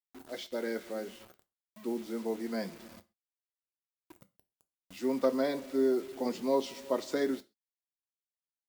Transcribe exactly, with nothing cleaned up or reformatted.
as tarefas do desenvolvimento. Juntamente com os nossos parceiros